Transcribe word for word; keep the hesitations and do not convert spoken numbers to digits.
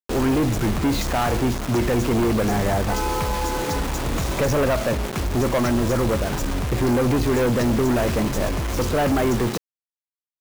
Only British car की beetle के लिए बनाया गया था। कैसा लगा आपको मुझे कमेंट में जरूर बताना। If you love this video then do like and share, subscribe my YouTube.